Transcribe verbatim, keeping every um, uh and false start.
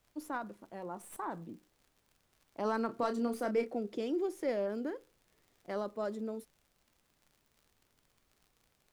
não sabe. Ela sabe. Ela não, pode não saber com quem você anda, ela pode não